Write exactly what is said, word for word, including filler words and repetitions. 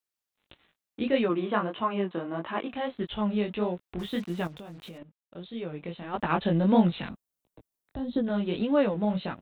一个有理想的创业者呢，他一开始创业就不是只想赚钱，而是有一个想要达成的梦想。但是呢，也因为有梦想，